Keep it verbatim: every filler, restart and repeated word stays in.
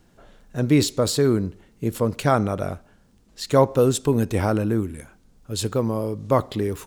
en viss person ifrån Kanada skapar ursprunget till Halleluja. Och så kommer Buckley och